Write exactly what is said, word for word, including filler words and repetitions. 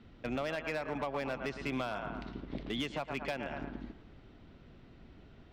En novena queda rumba buena décima, belleza africana.